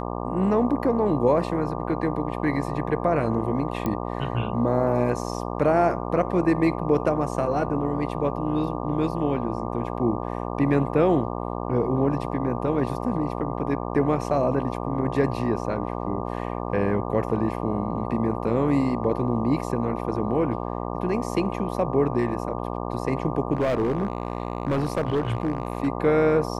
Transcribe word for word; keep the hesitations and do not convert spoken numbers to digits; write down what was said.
Não porque eu não gosto, mas é porque eu tenho um pouco de preguiça de preparar, não vou mentir. Uhum. Mas pra, pra poder meio que botar uma salada, eu normalmente boto nos meus, nos meus molhos. Então, tipo, pimentão, o molho de pimentão é justamente pra eu poder ter uma salada ali, tipo, no meu dia a dia, sabe? Tipo, é, eu corto ali, tipo, um pimentão e boto no mixer na hora de fazer o molho, e tu nem sente o sabor dele, sabe? Tipo, tu sente um pouco do aroma, mas o sabor, tipo, fica